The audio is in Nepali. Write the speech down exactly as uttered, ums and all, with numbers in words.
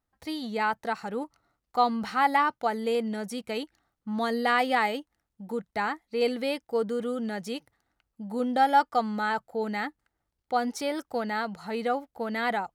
यात्रीयात्राहरू कम्भालापल्ले नजिकै मल्ल्याय गुट्टा, रेलवे कोदुरूनजिक गुन्डलकम्मा कोना, पेन्चलकोना, भैरवकोना र